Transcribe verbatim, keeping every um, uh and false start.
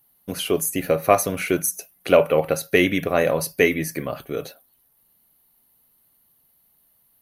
Schutz die Verfassung schützt, glaubt auch, dass Babybrei aus Babys gemacht wird.